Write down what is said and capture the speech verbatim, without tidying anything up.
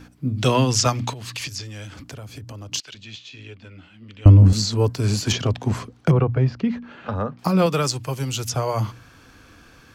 Do zamku w Kwidzynie trafi ponad czterdzieści jeden milionów złotych ze środków europejskich, Aha. ale od razu powiem, że cała